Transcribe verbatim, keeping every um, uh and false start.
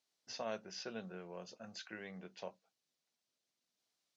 Inside the cylinder was unscrewing the top.